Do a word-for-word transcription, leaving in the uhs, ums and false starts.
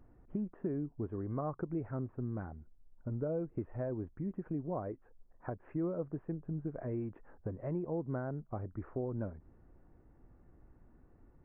He too was a remarkably handsome man, and though his hair was beautifully white, had fewer of the symptoms of age than any old man I had before known.